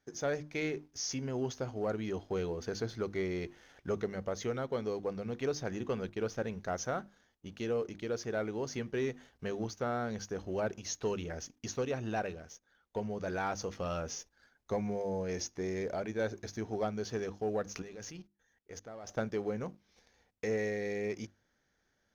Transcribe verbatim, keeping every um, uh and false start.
¿Sabes qué? Sí me gusta jugar videojuegos. Eso es lo que, lo que me apasiona cuando, cuando no quiero salir, cuando quiero estar en casa y quiero, y quiero hacer algo. Siempre me gustan este, jugar historias, historias largas, como The Last of Us, como este, ahorita estoy jugando ese de Hogwarts Legacy. Está bastante bueno. Eh,